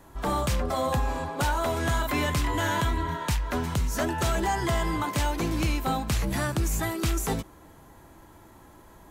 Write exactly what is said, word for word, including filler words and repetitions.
Oh, oh, bao la Việt Nam, dân tôi lớn lên mang theo những hy vọng thắp sáng những giấc